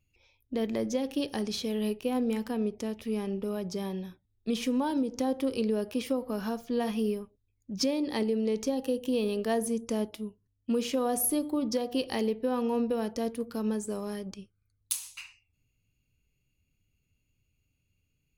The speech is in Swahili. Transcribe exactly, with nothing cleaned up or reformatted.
Dada Jackie alisherehekea miaka mitatu ya ndoa jana. Mishumaa mitatu iliwakishwa kwa hafla hiyo. Jane alimletea keki yenye ngazi tatu. Mwisho wa siku Jackie alipewa ng'ombe watatu kama zawadi.